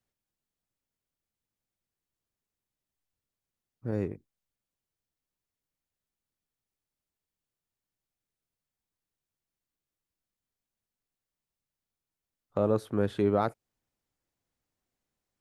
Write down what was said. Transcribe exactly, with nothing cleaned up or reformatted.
ايوه. خلاص ماشي، ابعت.